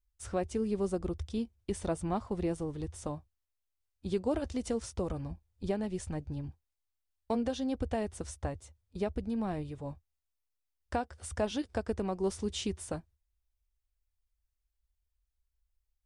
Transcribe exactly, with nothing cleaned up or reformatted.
схватил его за грудки и с размаху врезал в лицо. Егор отлетел в сторону, я навис над ним. Он даже не пытается встать, я поднимаю его. Как, скажи, как это могло случиться?